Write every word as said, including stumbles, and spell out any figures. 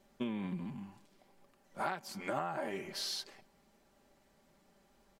Hmm, that's nice.